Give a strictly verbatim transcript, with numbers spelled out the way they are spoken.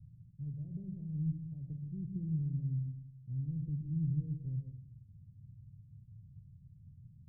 I bordered on at a crucial moment and made it easier for